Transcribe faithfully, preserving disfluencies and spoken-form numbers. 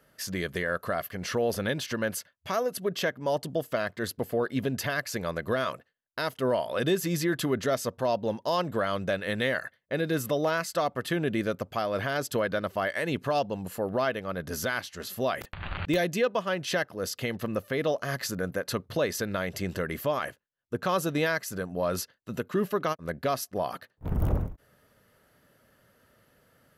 complexity of the aircraft controls and instruments, pilots would check multiple factors before even taxiing on the ground. After all, it is easier to address a problem on ground than in air, and it is the last opportunity that the pilot has to identify any problem before riding on a disastrous flight. The idea behind checklists came from the fatal accident that took place in nineteen thirty-five. The cause of the accident was that the crew forgot the gust lock.